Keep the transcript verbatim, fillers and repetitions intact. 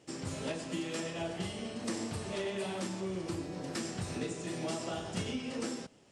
Respirez la vie et l'amour, laissez-moi partir.